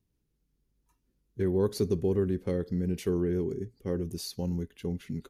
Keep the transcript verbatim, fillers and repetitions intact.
It works at the Butterley Park Miniature Railway, part of the Swanwick Junction